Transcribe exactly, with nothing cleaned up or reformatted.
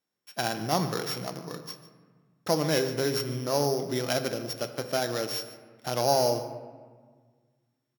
and numbers, in other words. Problem is, there's no real evidence that Pythagoras at all